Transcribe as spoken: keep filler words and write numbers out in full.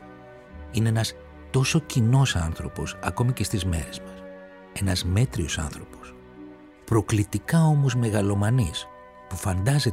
Είναι ένας τόσο κοινός άνθρωπος ακόμη και στις μέρες μας. Ένας μέτριος άνθρωπος. Προκλητικά όμως μεγαλομανής, που φαντάζεται